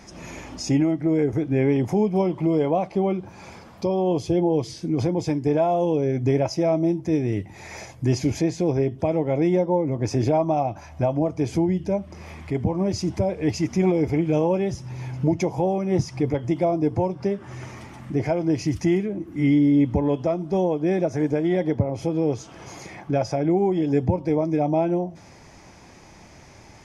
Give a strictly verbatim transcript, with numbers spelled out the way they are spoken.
sino en clubes de, de fútbol, clubes de básquetbol. Todos hemos, nos hemos enterado, de, desgraciadamente, de, de sucesos de paro cardíaco, lo que se llama la muerte súbita, que por no existir, existir los desfibriladores, muchos jóvenes que practicaban deporte dejaron de existir y, por lo tanto, desde la Secretaría, que para nosotros la salud y el deporte van de la mano,